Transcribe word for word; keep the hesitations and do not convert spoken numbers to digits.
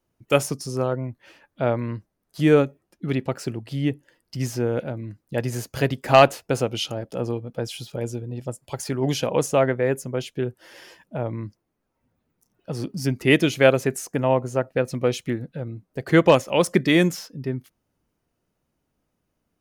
dass sozusagen, ähm, hier über die Praxeologie diese, ähm ja, dieses Prädikat besser beschreibt. Also, beispielsweise, wenn ich was praxeologische Aussage wäre jetzt zum Beispiel, ähm also, synthetisch wäre das jetzt genauer gesagt, wäre zum Beispiel, ähm, der Körper ist ausgedehnt, in dem